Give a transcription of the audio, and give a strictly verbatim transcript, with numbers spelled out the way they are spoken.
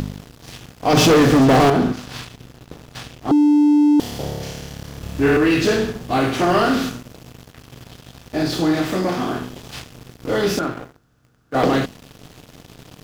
I'll show you from behind. There reach it, I turn, and swing it from behind. Very simple. Got my